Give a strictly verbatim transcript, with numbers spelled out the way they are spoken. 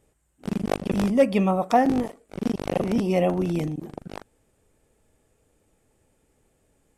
Yella deg yimeḍqan d igrawiyen.